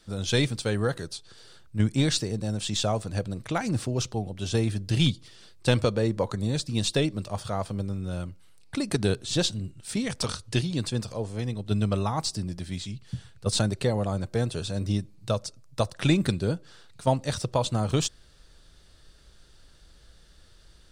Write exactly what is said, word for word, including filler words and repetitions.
Een zeven twee record. Nu eerste in de N F C South en hebben een kleine voorsprong op de zeven drie Tampa Bay Buccaneers. Die een statement afgaven met een uh, klikkende zesenveertig drieëntwintig overwinning op de nummer laatste in de divisie. Dat zijn de Carolina Panthers. En die, dat, dat klinkende kwam echter pas naar rust.